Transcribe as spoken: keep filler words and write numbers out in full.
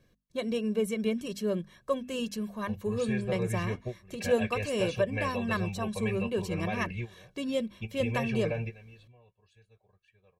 Nhận định về diễn biến thị trường, công ty chứng khoán Phú Hưng đánh giá thị trường có thể vẫn đang nằm trong xu hướng điều chỉnh ngắn hạn. Tuy nhiên, phiên tăng điểm